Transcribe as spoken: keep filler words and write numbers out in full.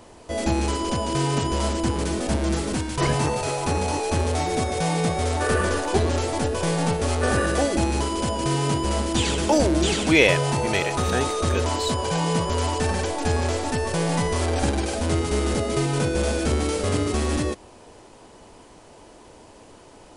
Oh, yeah, we made it. Thank goodness.